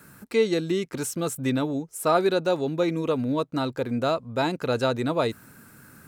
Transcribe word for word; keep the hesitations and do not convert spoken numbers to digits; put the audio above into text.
ಯುಕೆಯಲ್ಲಿ Christmas ದಿನವು ಸಾವಿರದ ಒಂಬೈನೂರ ಮೂವತ್ನಾಲ್ಕರಿಂದ ಬ್ಯಾಂಕ್ ರಜಾದಿನವಾಯಿತು.